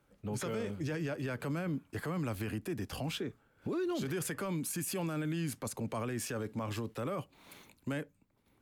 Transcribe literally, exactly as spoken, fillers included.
Donc, vous savez, il euh... y, y, y a quand même, il y a quand même la vérité des tranchées. Oui, non. Je veux dire, c'est comme si, si on analyse, parce qu'on parlait ici avec Marjo tout à l'heure, mais